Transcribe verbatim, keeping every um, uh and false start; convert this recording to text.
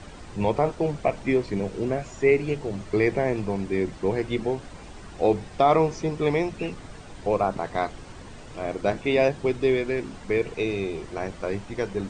no tanto un partido, sino una serie completa en donde dos equipos optaron simplemente por atacar. La verdad es que ya después de ver, ver eh, las estadísticas del